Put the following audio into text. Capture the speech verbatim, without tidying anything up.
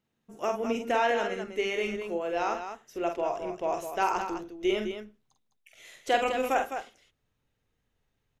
a vomitare lamentele in coda sulla po- in posta a tutti. Cioè proprio fa-